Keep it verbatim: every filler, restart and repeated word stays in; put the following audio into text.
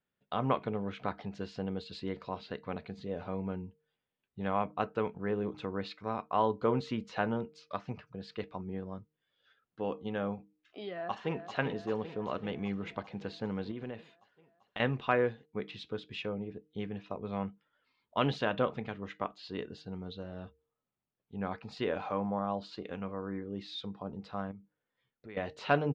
I'm not going to rush back into cinemas to see a classic when I can see it at home, and you know, I, I don't really want to risk that. I'll go and see Tenet. I think I'm going to skip on Mulan, but you know, yeah, I think yeah, Tenet yeah, is the only film that'd make me rush back into cinemas, even if Empire, which is supposed to be shown, even even if that was on. Honestly, I don't think I'd rush back to see it at the cinemas. Uh, you know, I can see it at home, or I'll see it another re-release at some point in time. But yeah, Tenet